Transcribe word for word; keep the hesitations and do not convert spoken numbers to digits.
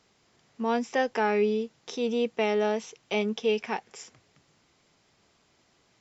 Monster Curry Kiddy Palace and K Cuts